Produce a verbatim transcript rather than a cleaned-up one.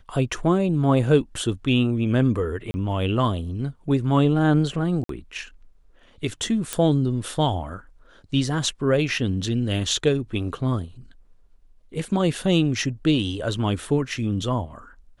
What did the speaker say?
I twine my hopes of being remembered in my line with my land's language. If too fond and far, these aspirations in their scope incline. If my fame should be as my fortunes are,